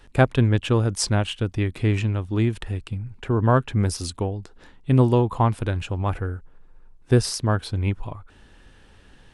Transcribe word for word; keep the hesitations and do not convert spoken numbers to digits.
Captain Mitchell had snatched at the occasion of leave-taking to remark to Missus Gold, in a low confidential mutter, "This marks an epoch."